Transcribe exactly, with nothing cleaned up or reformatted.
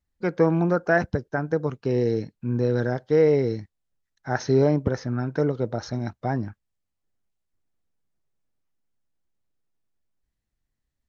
Que todo el mundo está expectante porque de verdad que ha sido impresionante lo que pasó en España.